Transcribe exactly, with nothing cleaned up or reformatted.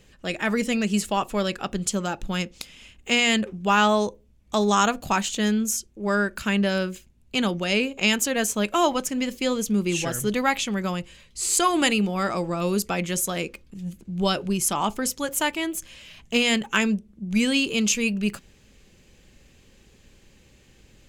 like everything that he's fought for, like up until that point. And while a lot of questions were kind of, in a way, answered as to like, oh, what's going to be the feel of this movie? Sure. What's the direction we're going? So many more arose by just like what we saw for split seconds. And I'm really intrigued because